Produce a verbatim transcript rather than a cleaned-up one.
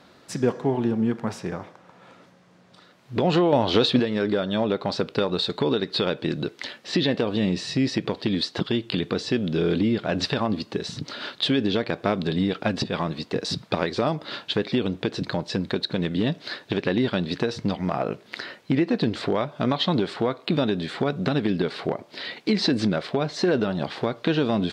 cybercours lire mieux point c a. Bonjour, je suis Daniel Gagnon, le concepteur de ce cours de lecture rapide. Si j'interviens ici, c'est pour t'illustrer qu'il est possible de lire à différentes vitesses. Tu es déjà capable de lire à différentes vitesses. Par exemple, je vais te lire une petite comptine que tu connais bien, je vais te la lire à une vitesse normale. Il était une fois un marchand de foie qui vendait du foie dans la ville de Foix. Il se dit, ma foi, c'est la dernière fois que je vends du